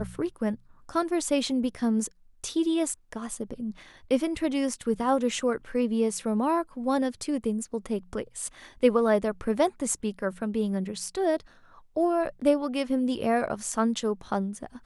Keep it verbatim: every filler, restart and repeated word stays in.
frequent, conversation becomes tedious gossiping. If introduced without a short previous remark, one of two things will take place. They will either prevent the speaker from being understood, or they will give him the air of Sancho Panza,